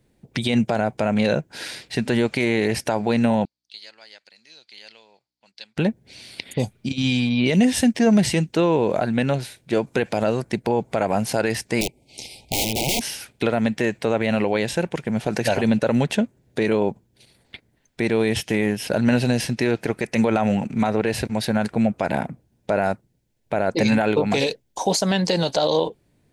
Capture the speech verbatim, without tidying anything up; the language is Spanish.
bien para, para mi edad. Siento yo que está bueno que ya lo haya aprendido, que ya lo contemple. Sí, Y en ese sentido me siento, al menos yo, preparado tipo para avanzar este inglés. Claramente todavía no lo voy a hacer porque me falta claro. experimentar mucho, pero, pero este, es- al menos en ese sentido creo que tengo la mo- madurez emocional como para, para, para tener Sí, algo más. porque justamente he notado.